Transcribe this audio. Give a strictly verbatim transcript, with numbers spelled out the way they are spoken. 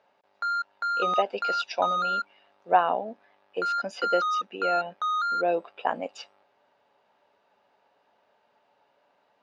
In Vedic astronomy, Rahu is considered to be a rogue planet.